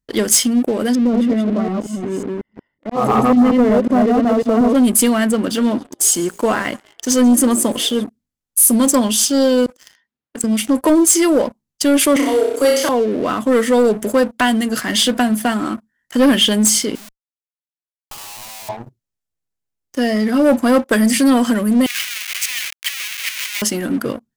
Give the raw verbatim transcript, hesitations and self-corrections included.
有亲过，但是没有确认关系。然后就是那个人突然就跟他说，他说你今晚怎么这么奇怪，就是你怎么总是怎么总是怎么说攻击我，就是说什么我不会跳舞啊，或者说我不会拌那个韩式拌饭啊，他就很生气。对，然后我朋友本身就是那种很容易内型人格，